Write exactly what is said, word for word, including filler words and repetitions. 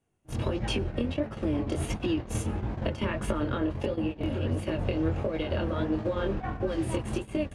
Point to inter-clan disputes. Attacks on unaffiliated gangs have been reported along the one, one sixty-six,